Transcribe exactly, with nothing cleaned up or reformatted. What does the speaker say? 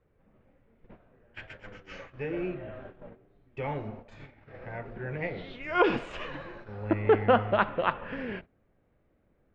They don't have grenades. Yes! Lame.